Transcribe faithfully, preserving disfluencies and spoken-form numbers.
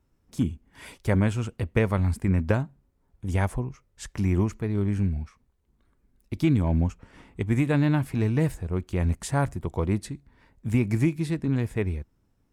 Κι και αμέσως επέβαλαν στην ΕΝΤΑ διάφορους σκληρούς περιορισμούς. Εκείνη όμως, επειδή ήταν ένα φιλελεύθερο και ανεξάρτητο κορίτσι, διεκδίκησε την ελευθερία.